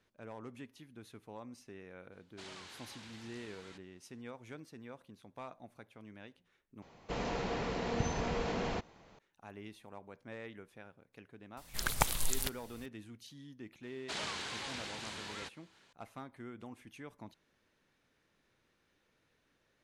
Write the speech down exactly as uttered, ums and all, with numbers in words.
Alors l'objectif de ce forum, c'est euh, de sensibiliser euh, les seniors, jeunes seniors qui ne sont pas en fracture numérique. Donc, aller sur leur boîte mail, faire quelques démarches et de leur donner des outils, des clés, euh, répondre à leurs interrogations afin que dans le futur, quand